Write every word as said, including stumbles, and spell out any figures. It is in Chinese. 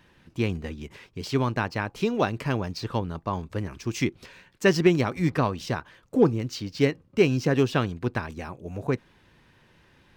电影的瘾，也希望大家听完看完之后呢，帮我们分享出去。在这边也要预告一下，过年期间电一下就上瘾不打烊，我们会